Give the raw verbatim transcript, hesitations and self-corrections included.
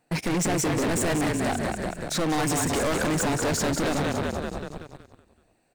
Ehkä lisäisin vielä sen, että suomalaisissakin organisaatioissa on todella